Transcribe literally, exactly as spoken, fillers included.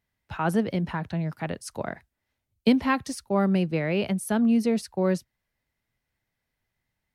positive impact on your credit score. Impact to score may vary, and some users' scores